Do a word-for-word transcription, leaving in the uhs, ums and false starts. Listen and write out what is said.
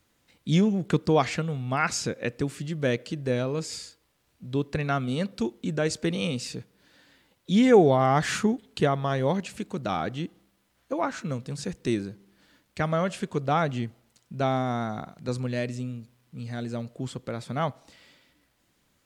E o que eu tô achando massa é ter o feedback delas do treinamento e da experiência. E eu acho que a maior dificuldade... Eu acho não, tenho certeza. Que a maior dificuldade da, das mulheres em, em realizar um curso operacional